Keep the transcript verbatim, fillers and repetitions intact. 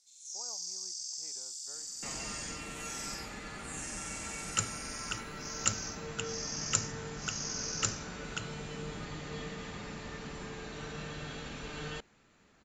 Boil mealy potatoes very